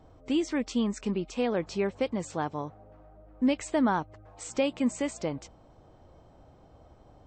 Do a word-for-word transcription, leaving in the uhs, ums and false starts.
These routines can be tailored to your fitness level. Mix them up. Stay consistent.